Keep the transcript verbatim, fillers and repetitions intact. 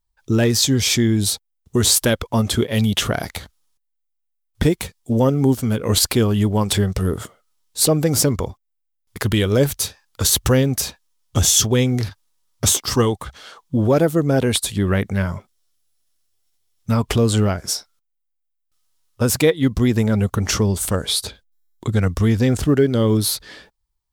lace your shoes, or step onto any track. Pick one movement or skill you want to improve. Something simple. It could be a lift, a sprint, a swing, a stroke, whatever matters to you right now. Now close your eyes. Let's get your breathing under control first. We're going to breathe in through the nose